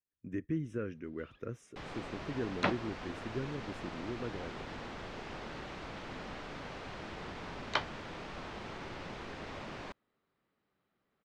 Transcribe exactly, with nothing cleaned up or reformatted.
Des paysages de huertas se sont également développés ces dernières décennies au Maghreb.